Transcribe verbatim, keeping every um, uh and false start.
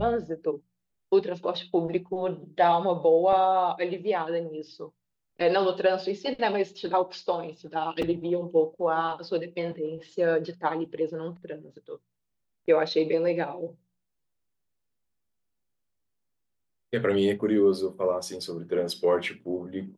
trânsito, o transporte público dá uma boa aliviada nisso. É, não no trânsito em si, né, mas te dá opções, te dá, alivia um pouco a, a sua dependência de estar ali presa num trânsito. Eu achei bem legal. É, para mim é curioso falar assim sobre transporte público